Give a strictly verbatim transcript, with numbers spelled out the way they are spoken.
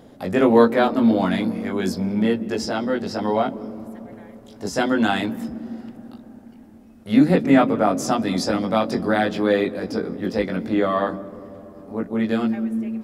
I did a workout in the morning. It was mid-December. December what? December ninth. December ninth. You hit me up about something. You said, I'm about to graduate. I t you're taking a P R. What, what are you doing? I was taking